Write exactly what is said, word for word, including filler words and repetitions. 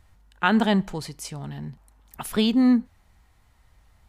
anderen Positionen. Frieden